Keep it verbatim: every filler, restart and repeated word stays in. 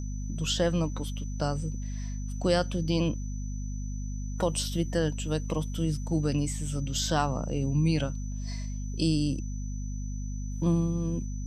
душевна пустота, в която един по-чувствителен човек просто изгубен и се задушава и умира. И м-